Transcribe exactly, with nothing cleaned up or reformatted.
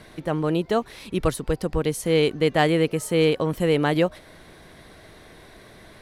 y tan bonito, y por supuesto por ese detalle de que ese once de mayo